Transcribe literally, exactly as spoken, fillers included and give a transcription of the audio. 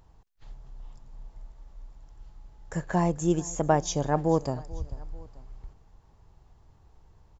какая девять собачья работа